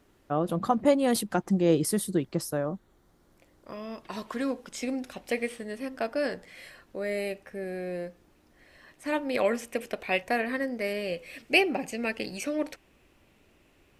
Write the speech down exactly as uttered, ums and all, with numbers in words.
어, 좀 컴패니언십 같은 게 있을 수도 있겠어요. 아, 아, 그리고 그 지금 갑자기 드는 생각은 왜 그 사람이 어렸을 때부터 발달을 하는데 맨 마지막에 이성으로